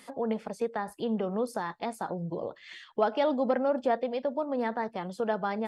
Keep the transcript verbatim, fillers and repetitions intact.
Universitas Indonesia Esa Unggul. Wakil Gubernur Jatim itu pun menyatakan sudah banyak